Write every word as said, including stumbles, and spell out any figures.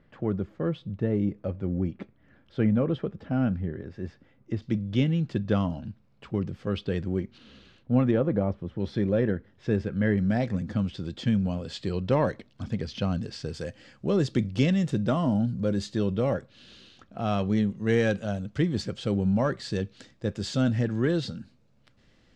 toward the first day of the week. So you notice what the time here is. It's, it's beginning to dawn toward the first day of the week. One of the other Gospels we'll see later says that Mary Magdalene comes to the tomb while it's still dark. I think it's John that says that. Well, it's beginning to dawn, but it's still dark. Uh, we read uh, in the previous episode when Mark said that the sun had risen.